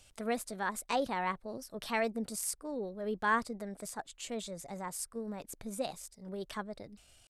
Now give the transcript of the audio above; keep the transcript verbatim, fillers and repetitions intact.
The rest of us ate our apples or carried them to school, where we bartered them for such treasures as our schoolmates possessed and we coveted.